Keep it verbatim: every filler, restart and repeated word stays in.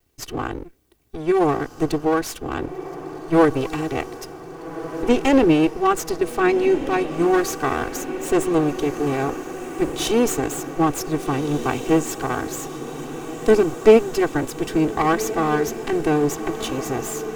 one. You're the divorced one. You're the addict. The enemy wants to define you by your scars, says Louis Giglio, but Jesus wants to define you by his scars. There's a big difference between our scars and those of Jesus.